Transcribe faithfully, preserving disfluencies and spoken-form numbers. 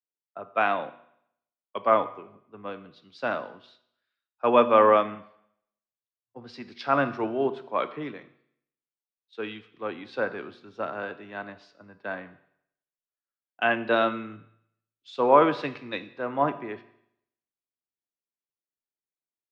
about about the, the moments themselves. However, um, obviously the challenge rewards are quite appealing. So you, like you said, it was the Zaha, the Giannis, and the Dame, and um, so I was thinking that there might be a